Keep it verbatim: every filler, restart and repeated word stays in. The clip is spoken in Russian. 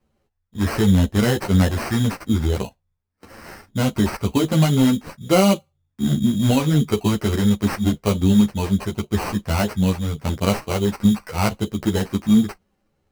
Решение опирается на решимость и веру. Да, то есть в какой-то момент, да, можно какое-то время посидеть, подумать, можно что-то посчитать, можно там пораскладывать какие-нибудь карты, покидать какие-нибудь